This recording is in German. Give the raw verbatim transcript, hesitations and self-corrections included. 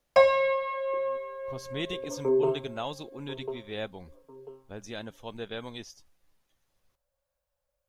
Kosmetik ist im Grunde genauso unnötig wie Werbung, weil sie eine Form der Werbung ist.